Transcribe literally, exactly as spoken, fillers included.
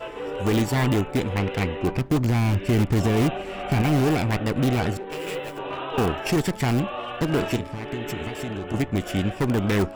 Với lý do điều kiện hoàn cảnh của các quốc gia trên thế giới, khả năng nối lại hoạt động đi lại ổ chưa chắc chắn, tốc độ triển khai tiêm chủng vaccine ngừa covid mười chín không đồng đều